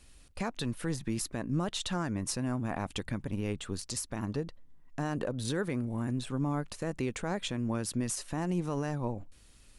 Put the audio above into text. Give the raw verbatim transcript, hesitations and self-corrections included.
Captain Frisbee spent much time in Sonoma after Company H was disbanded, and observing ones remarked that the attraction was Miss Fanny Vallejo.